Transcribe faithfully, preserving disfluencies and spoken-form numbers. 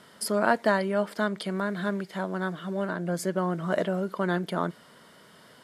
سرعت دریافتم که من هم میتوانم همان اندازه به آنها ارائه کنم که آنها.